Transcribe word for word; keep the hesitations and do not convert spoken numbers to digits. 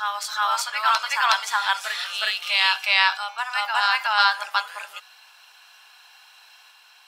haus haus tapi kalau tapi kalau misalkan pergi, pergi kayak kayak apa namanya ke tempat tempat